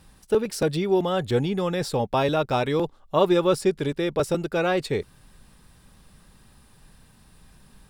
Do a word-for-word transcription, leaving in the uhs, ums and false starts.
વાસ્તવિક સજીવોમાં જનીનોને સોંપાયેલા કાર્યો અવ્યવસ્થિત રીતે પસંદ કરાય છે.